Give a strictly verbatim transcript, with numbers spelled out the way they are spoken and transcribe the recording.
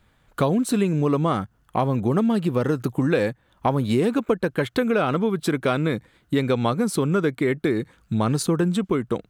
Counselling மூலமா அவன் குணமாகி வர்றதுக்குள்ள அவன் ஏகப்பட்ட கஷ்டங்கள அனுபவிச்சிருக்கான்னு எங்க மகன் சொன்னத கேட்டு மனசொடைஞ்சு போயிட்டோம்.